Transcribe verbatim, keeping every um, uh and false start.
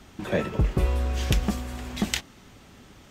Incredible.